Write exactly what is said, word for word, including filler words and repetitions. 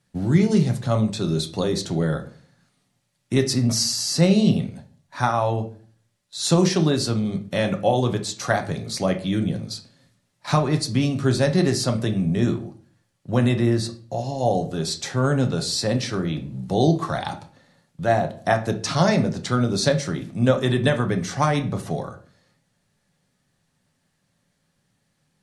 really have come to this place to where it's insane how socialism and all of its trappings, like unions, how it's being presented as something new when it is all this turn-of-the-century bullcrap that at the time, at the turn of the century, no, it had never been tried before.